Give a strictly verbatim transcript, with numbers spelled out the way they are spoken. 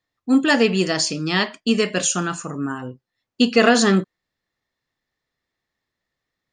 un pla de vida assenyat i de persona formal, i que res en